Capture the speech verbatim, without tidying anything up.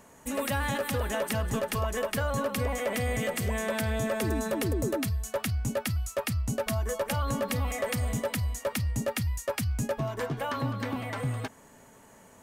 पूरा तोरा जब कर दोगे कर दोगे कर दोगे